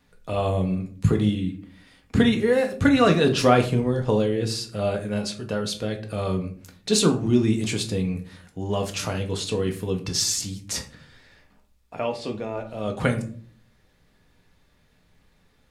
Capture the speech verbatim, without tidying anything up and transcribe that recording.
Um, pretty, pretty, pretty like a dry humor, hilarious uh, in that that respect. Um, just a really interesting love triangle story full of deceit. I also got uh, Quentin